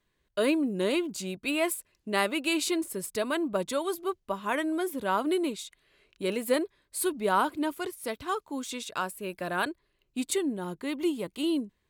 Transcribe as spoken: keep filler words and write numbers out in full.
أمۍ نٔوۍ جی P S navigation سسٹمن بچووُس بہٕ پہاڑن منٛز راونہٕ نش ییٚلہ زن سُہ بیٛاکھ نفر سیٹھاہ کوٗشش آسہے کران۔ یہ چھ ناقابل یقین!